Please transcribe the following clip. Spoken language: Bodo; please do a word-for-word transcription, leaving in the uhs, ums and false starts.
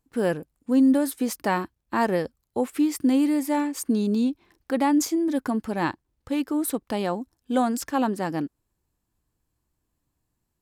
फोर उइन्ड'ज भिस्टा आरो अफिस नैरोजा स्निनि गोदानसिन रोखोमफोरा फैगौ सप्तायाव ल'न्च खालामजागोन।